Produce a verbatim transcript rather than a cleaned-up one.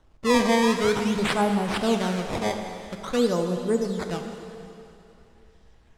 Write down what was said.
Here Harry waiting beside my stove I have set a cradle with ribbons done.